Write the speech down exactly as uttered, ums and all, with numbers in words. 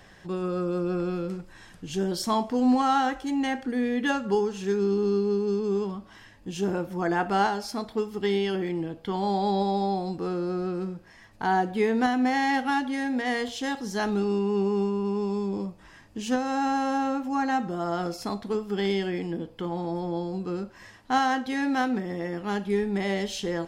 Je sens pour moi qu'il n'est plus de beaux jours. Je vois là-bas s'entr'ouvrir une tombe. Adieu ma mère, adieu mes chers amours. Je vois là-bas s'entr'ouvrir une tombe. Adieu ma mère, adieu mes chers